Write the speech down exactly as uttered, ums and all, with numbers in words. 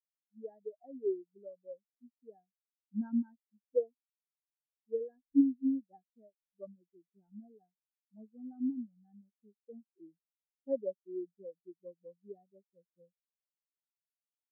vi aɖe eye wògblɔ be fifia namasi kpɔ relation gake gɔmedzedzea me la, mɔzɔla menɔ naneke kpɔm o, ke ɖeko wòdze dzogbɔgbɔ vi aɖe teƒe.